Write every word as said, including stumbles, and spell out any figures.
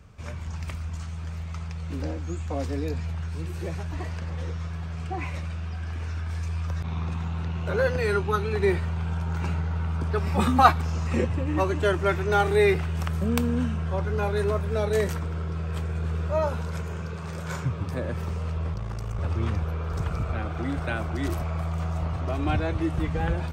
दूध पा चले Tala ni lupa kali deh. Cepat. Mau kejar pelat nari. Lot nari, lot nari. Ah. Tapi, tapi, tapi. Bama tadi tiga.